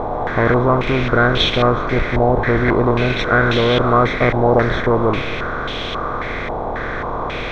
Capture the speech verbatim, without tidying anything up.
Horizontal branch stars with more heavy elements and lower mass are more unstable.